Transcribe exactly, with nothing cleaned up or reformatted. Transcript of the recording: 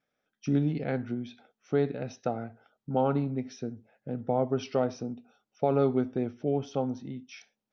Julie Andrews, Fred Astaire, Marni Nixon, and Barbra Streisand follow with their four songs each.